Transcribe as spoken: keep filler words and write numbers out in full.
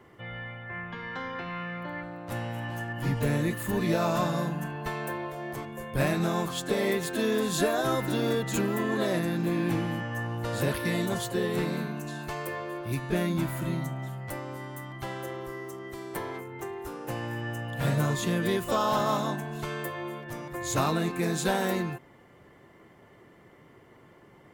Wie ben ik voor jou? Ben nog steeds dezelfde toen en nu. Zeg jij nog steeds, ik ben je vriend. En als je weer valt, zal ik er zijn